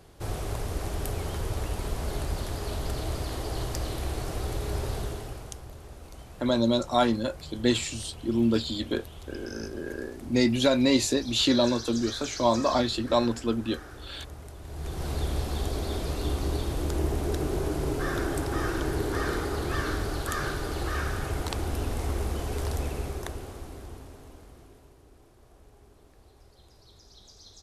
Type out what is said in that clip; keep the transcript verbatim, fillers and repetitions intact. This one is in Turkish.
Hemen hemen aynı. İşte beş yüz yılındaki gibi e, ne düzen neyse bir şiirle anlatabiliyorsa şu anda aynı şekilde anlatılabiliyor.